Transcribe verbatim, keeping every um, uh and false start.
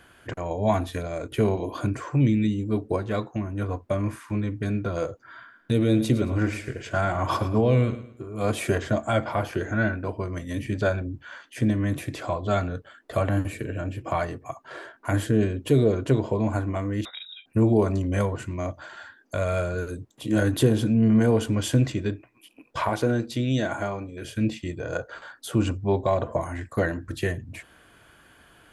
我忘记了，就很出名的一个国家公园，叫做班夫那边的，那边基本都是雪山啊，很多呃雪山爱爬雪山的人都会每年去在那去那边去挑战的，挑战雪山去爬一爬，还是这个这个活动还是蛮危险。如果你没有什么呃呃健身，没有什么身体的爬山的经验，还有你的身体的素质不够高的话，还是个人不建议去。